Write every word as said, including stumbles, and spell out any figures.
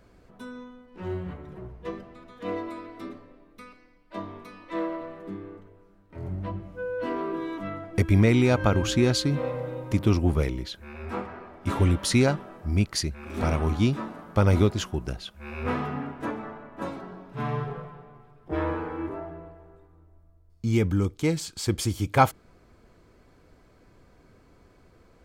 Επιμέλεια παρουσίαση Τίτος Γουβέλης. Ηχοληψία, μίξη, παραγωγή Παναγιώτης Χούντας. Οι εμπλοκές σε ψυχικά